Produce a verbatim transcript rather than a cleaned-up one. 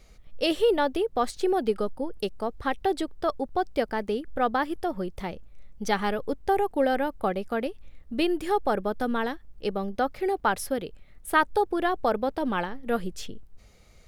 ଏହି ନଦୀ ପଶ୍ଚିମ ଦିଗକୁ ଏକ ଫାଟଯୁକ୍ତ ଉପତ୍ୟକା ଦେଇ ପ୍ରବାହିତ ହୋଇଥାଏ, ଯାହାର ଉତ୍ତର କୂଳର କଡ଼େ କଡ଼େ ବିନ୍ଧ୍ୟ ପର୍ବତମାଳା ଏବଂ ଦକ୍ଷିଣ ପାର୍ଶ୍ୱରେ ସାତପୁରା ପର୍ବତମାଳା ରହିଛି ।